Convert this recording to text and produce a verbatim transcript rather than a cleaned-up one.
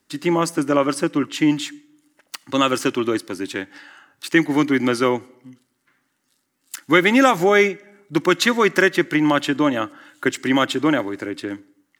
Citim astăzi de la versetul cinci până la versetul doisprezece. Citim cuvântul lui Dumnezeu. Voi veni la voi după ce voi trece prin Macedonia, căci prin Macedonia voi trece.